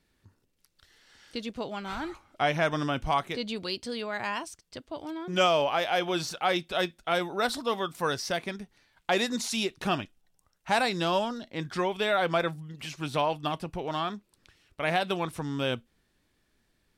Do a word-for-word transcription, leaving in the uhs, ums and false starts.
Did you put one on? I had one in my pocket. Did you wait till you were asked to put one on? No, I, I was I, I I wrestled over it for a second. I didn't see it coming. Had I known and drove there, I might have just resolved not to put one on. But I had the one from the